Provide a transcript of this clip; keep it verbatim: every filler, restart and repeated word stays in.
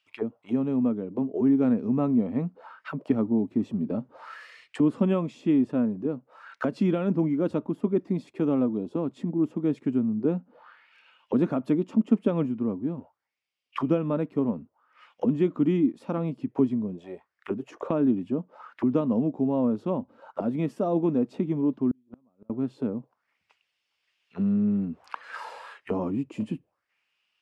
이연의 음악 앨범 오 일간의 음악여행 함께하고 계십니다. 조선영 씨 사연인데요. 같이 일하는 동기가 자꾸 소개팅 시켜달라고 해서 친구를 소개시켜줬는데 어제 갑자기 청첩장을 주더라고요. 두 달 만에 결혼. 언제 그리 사랑이 깊어진 건지. 그래도 축하할 일이죠. 둘 다 너무 고마워해서 나중에 싸우고 내 책임으로 돌리지 말라고 했어요. 음, 야, 이 진짜